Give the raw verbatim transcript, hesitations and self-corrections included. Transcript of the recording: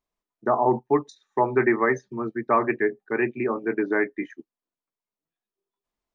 The outputs from the device must be targeted correctly on the desired tissue.